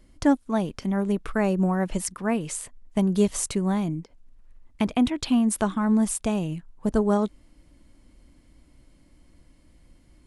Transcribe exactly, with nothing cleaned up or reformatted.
doth late and early pray more of his grace than gifts to lend, and entertains the harmless day with a well